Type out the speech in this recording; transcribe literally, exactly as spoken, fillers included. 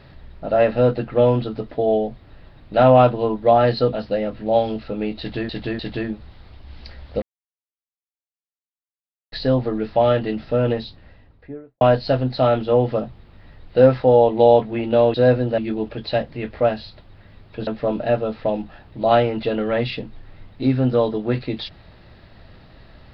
and I have heard the groans of the poor. Now I will rise up as they have longed for me to do, to do, to do. The silver refined in furnace, purified seven times over. Therefore, Lord, we know, serving that you will protect the oppressed, preserve from ever from lying generation, even though the wicked